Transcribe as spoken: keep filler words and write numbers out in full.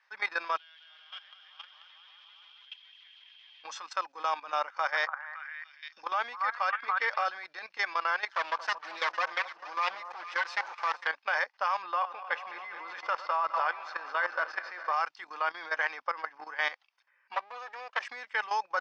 دن منایا جا رہا ہے، مسلسل غلام بنا رکھا ہے۔ غلامی کے خاتمے کے عالمی دن کے منانے کا مقصد دنیا بھر میں غلامی کو جڑ سے اکھاڑ پھینکنا ہے، تاہم لاکھوں کشمیری گزشتہ سات دہائیوں سے زائد عرصے سے بھارتی غلامی میں رہنے پر مجبور ہیں۔ مقبوضہ جموں کشمیر کے لوگ